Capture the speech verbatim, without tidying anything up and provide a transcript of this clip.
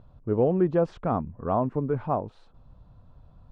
We've only just come round from the house.